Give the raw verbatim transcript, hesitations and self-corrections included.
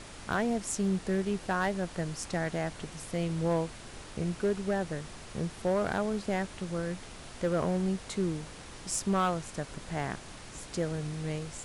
I have seen thirty-five of them start after the same wolf in good weather, and four hours afterward there were only two, the smallest of the pack, still in the race.